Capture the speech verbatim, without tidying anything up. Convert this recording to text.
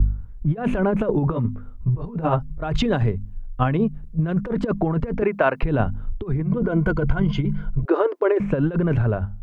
या सणाचा उगम बहुधा प्राचीन आहे आणि नंतरच्या कोणत्या तरी तारखेला तो हिंदू दंतकथांशी गहनपणे संलग्न झाला.